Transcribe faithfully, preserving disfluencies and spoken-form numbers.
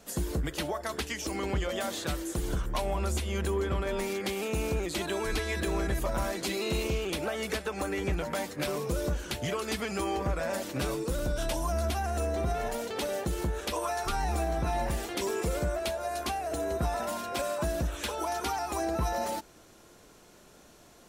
Make you walk out, make you show me when your yacht shots. I wanna see you do it on the lean-ins. You doing it, you're doing it for I G. Now you got the money in the bank now. You don't even know how to act now.